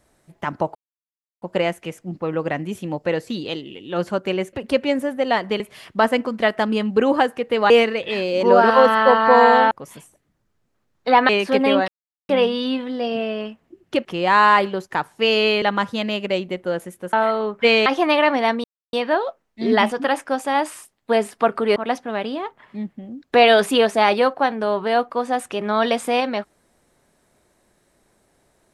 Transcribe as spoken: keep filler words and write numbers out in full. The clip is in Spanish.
tampoco creas que es un pueblo grandísimo, pero sí, el- los hoteles, ¿qué piensas de la, del, vas a encontrar también brujas que te van a leer eh, el horóscopo, ¡Guau! cosas La ma- eh, que te suena van, increíble. que, que hay, los cafés, la magia negra y de todas estas. Wow. De, Magia negra me da mi- miedo. Las Ujú, otras cosas, pues por curiosidad las probaría. ujú. Pero sí, o sea, yo cuando veo cosas que no le sé, mejor